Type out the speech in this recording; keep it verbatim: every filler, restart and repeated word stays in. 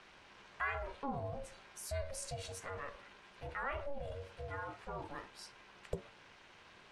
I'm an old, superstitious Arab, and I believe in our proverbs.